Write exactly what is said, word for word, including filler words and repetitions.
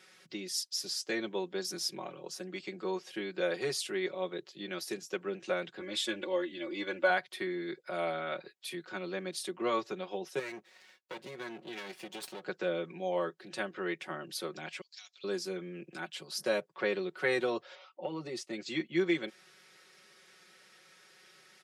these sustainable business models, and we can go through the history of it, you know, since the Brundtland Commission, or you know, even back to uh, to kind of limits to growth and the whole thing. But even, you know, if you just look at the more contemporary terms, so natural capitalism, natural step, cradle to cradle, all of these things, you you've even